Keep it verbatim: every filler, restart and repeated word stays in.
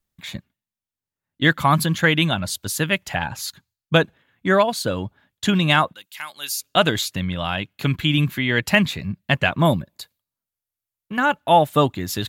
You're concentrating on a specific task, but you're also tuning out the countless other stimuli competing for your attention at that moment. Not all focus is